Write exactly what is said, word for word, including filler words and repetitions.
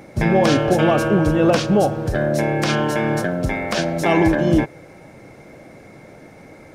Mój pohled uměle tmo na ľudí.